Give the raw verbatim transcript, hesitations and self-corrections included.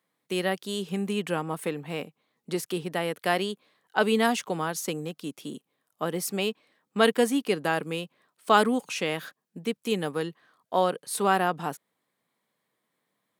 تیرہ کی Hindi drama film ہے جس کی ہدایت کاری اویناش کمار سنگھ نے کی تھی اور اس میں مرکزی کردار میں فاروق شیخ، دیپتی نیول اور سوارا بھاسکر